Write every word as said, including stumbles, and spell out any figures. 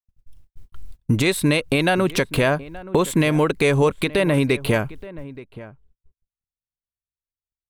ਜਿਸ ਨੇ ਇਹਨਾਂ ਨੂੰ ਚਖਿਆ, ਉਸ ਨੇ ਮੁੜ ਕੇ ਹੋਰ ਕਿਤੇ ਨਹੀਂ ਦੇਖਿਆ।